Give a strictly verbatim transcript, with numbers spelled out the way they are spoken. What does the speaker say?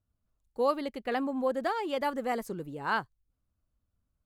கோவிலுக்கு கிளம்பும்போது தான் ஏதாவது வேல சொல்லுவியா?